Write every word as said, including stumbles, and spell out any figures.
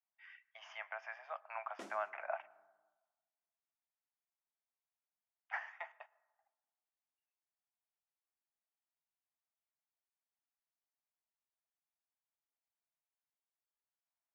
Y siempre haces eso, nunca se te va a enredar.